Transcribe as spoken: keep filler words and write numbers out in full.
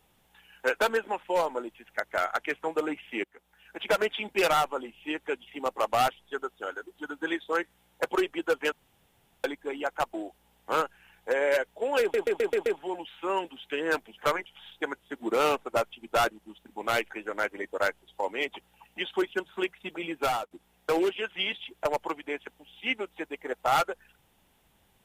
Da mesma forma, Letícia Cacá, a questão da lei seca. Antigamente imperava a lei seca de cima para baixo, dizendo assim, olha, no dia das eleições é proibida a venda eólica e acabou. Né? É, com a evolução dos tempos, principalmente do sistema de segurança, da atividade dos tribunais regionais eleitorais principalmente, isso foi sendo flexibilizado. Então hoje existe, é uma providência possível de ser decretada,